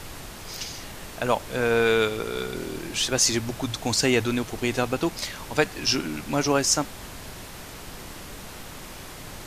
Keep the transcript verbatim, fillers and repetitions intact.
Alors, euh, je sais pas si j'ai beaucoup de conseils à donner aux propriétaires de bateaux. En fait, je, moi j'aurais simple